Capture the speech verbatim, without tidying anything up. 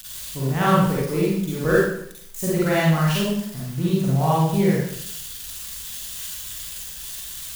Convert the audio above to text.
"Go down quickly, Hubert," said the Grand Marshal, "and leave them all here."